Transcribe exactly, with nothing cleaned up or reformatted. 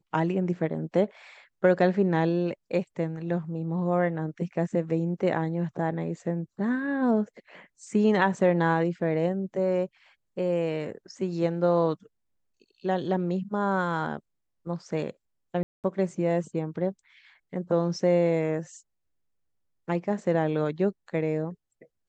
alguien diferente, pero que al final estén los mismos gobernantes que hace veinte años estaban ahí sentados sin hacer nada diferente, eh, siguiendo la, la misma, no sé, la misma hipocresía de siempre. Entonces, hay que hacer algo. Yo creo